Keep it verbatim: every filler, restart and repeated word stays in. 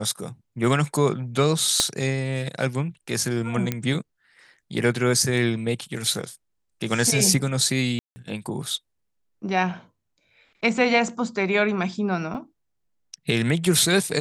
Conozco. Yo conozco dos eh, álbum, que es el Mm, Morning View y el otro es el Make It Yourself, que con ese sí sí, conocí en Incubus. ya. Ese ya es posterior, imagino, ¿no? El Make Yourself